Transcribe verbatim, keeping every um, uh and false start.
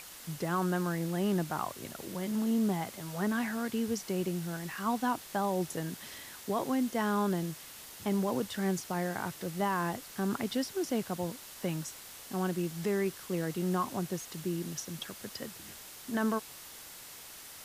down memory lane about, you know, when we met and when I heard he was dating her and how that felt and what went down and and what would transpire after that. Um, I just want to say a couple things. I want to be very clear. I do not want this to be misinterpreted. Number